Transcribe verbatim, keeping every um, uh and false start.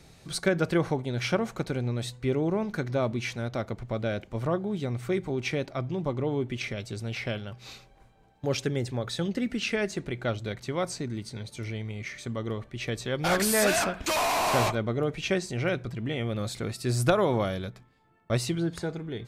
Пускай до трех огненных шаров, которые наносят первый урон. Когда обычная атака попадает по врагу, Ян Фэй получает одну багровую печать изначально. Может иметь максимум три печати. При каждой активации длительность уже имеющихся багровых печатей обновляется. Каждая багровая печать снижает потребление выносливости. Здорово, Айлет. Спасибо за пятьдесят рублей.